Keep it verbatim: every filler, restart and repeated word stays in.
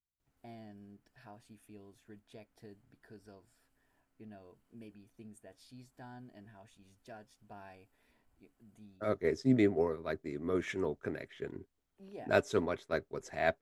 and how she feels rejected because of, you know, maybe things that she's done, and how she's judged by the Okay, so you mean more like the emotional connection, yeah, not so much like what's happened.